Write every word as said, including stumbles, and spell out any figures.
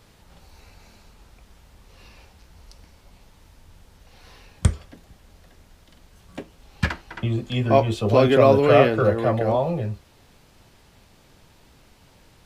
Either oh, use a plug it all the way in. Or come along and